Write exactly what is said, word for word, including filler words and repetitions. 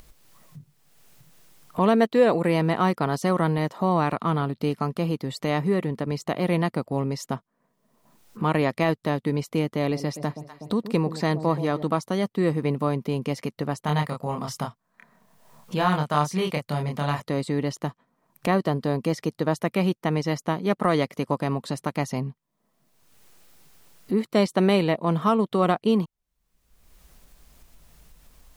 Olemme työuriemme aikana seuranneet H R-analytiikan kehitystä ja hyödyntämistä eri näkökulmista. Maria käyttäytymistieteellisestä, tutkimukseen pohjautuvasta ja työhyvinvointiin keskittyvästä näkökulmasta. Jaana taas liiketoimintalähtöisyydestä, käytäntöön keskittyvästä kehittämisestä ja projektikokemuksesta käsin. Yhteistä meille on halu tuoda in